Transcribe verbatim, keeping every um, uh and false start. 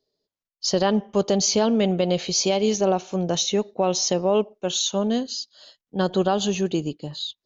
Seran potencialment beneficiaris de la Fundació qualsevol persones naturals o jurídiques.